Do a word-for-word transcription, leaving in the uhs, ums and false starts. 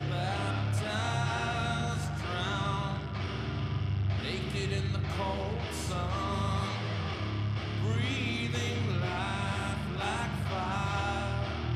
Baptized, drowned, naked in the cold sun, breathing life like fire.